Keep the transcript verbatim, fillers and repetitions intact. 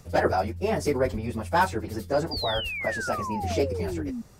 better value, and SaberRed can be used much faster because it doesn't require precious seconds needed to shake the canister. It